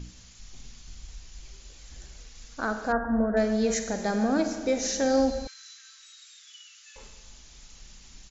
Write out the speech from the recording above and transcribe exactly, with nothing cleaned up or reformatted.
А как муравьишка домой спешил.